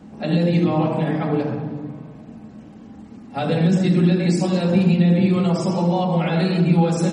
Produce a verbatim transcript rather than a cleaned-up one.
الذي باركنا حوله، هذا المسجد الذي صلى فيه نبينا صلى الله عليه وسلم